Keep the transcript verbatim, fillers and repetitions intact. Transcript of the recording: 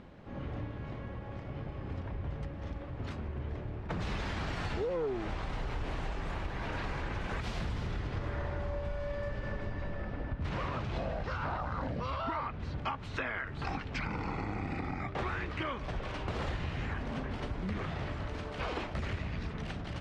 Whoa. Upstairs! Blanco!